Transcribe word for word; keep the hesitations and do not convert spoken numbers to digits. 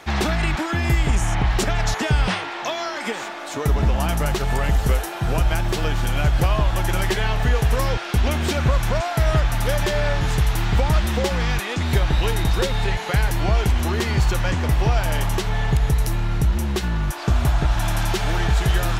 Brady Breeze, touchdown, Oregon. Sort of what the linebacker brings, but won that collision. And now Cohn looking to make a downfield throw. Loops it for Pryor. It is fought for and incomplete. Drifting back was Breeze to make a play. forty-two yard